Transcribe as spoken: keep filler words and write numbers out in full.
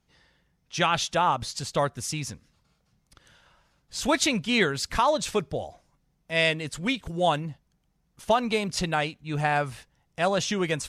Josh Dobbs to start the season. Switching gears, college football, and it's week one. Fun game tonight. You have L S U against